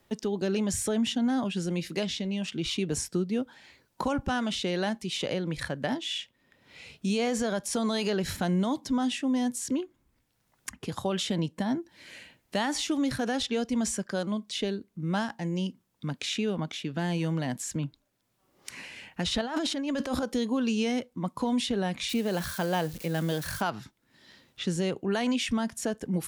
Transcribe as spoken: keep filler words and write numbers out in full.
מתורגלים עשרים שנה, או שזה מפגש שני או שלישי בסטודיו, כל פעם השאלה תישאל מחדש, יהיה איזה רצון רגע לפנות משהו מעצמי, ככל שניתן, ואז שוב מחדש להיות עם הסקרנות של מה אני מקשיב או מקשיבה היום לעצמי. השלב השני בתוך התרגול יהיה מקום של להקשיב אל החלל, אל המרחב, שזה אולי נשמע קצת מופתע,